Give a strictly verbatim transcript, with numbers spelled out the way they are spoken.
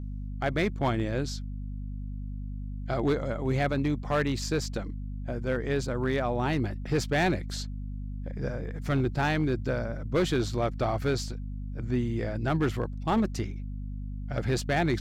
my main point is uh, we, uh, we have a new party system. Uh, there is a realignment. Hispanics, uh, from the time that uh, Bush has left office, the uh, numbers were plummeting of Hispanics